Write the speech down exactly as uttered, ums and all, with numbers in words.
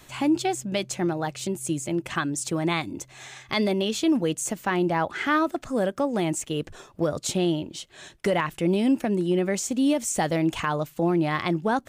Contentious midterm election season comes to an end, and the nation waits to find out how the political landscape will change. Good afternoon from the University of Southern California, and welcome